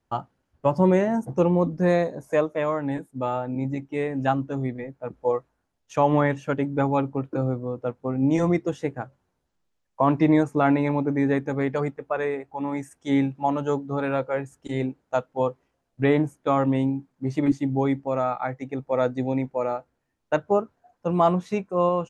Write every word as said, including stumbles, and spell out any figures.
প্রথমে তোর মধ্যে সেলফ অ্যাওয়ারনেস বা নিজেকে জানতে হইবে, তারপর সময়ের সঠিক ব্যবহার করতে হইব, তারপর নিয়মিত শেখা, কন্টিনিউয়াস লার্নিং এর মধ্যে দিয়ে যাইতে হবে। এটা হইতে পারে কোনো স্কিল, মনোযোগ ধরে রাখার স্কিল, তারপর ব্রেন স্টর্মিং, বেশি বেশি বই পড়া, আর্টিকেল পড়া, জীবনী পড়া, তারপর তোর মানসিক ও